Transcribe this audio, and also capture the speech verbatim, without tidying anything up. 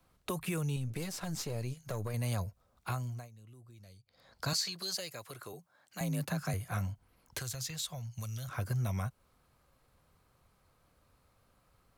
टकिअ'नि बे सानसेयारि दावबायनायाव आं नायनो लुगैनाय गासैबो जायगाफोरखौ नायनो थाखाय आं थोजासे सम मोन्नो हागोन नामा?